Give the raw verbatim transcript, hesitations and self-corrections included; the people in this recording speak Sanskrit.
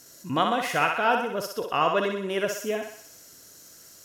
मम शाकादिवस्तु आवलिं निरस्य।